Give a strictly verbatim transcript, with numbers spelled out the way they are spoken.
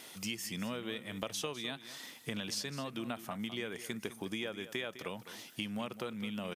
diecinueve, en Varsovia, en el seno de una familia de gente judía de teatro y muerto en mil novecientos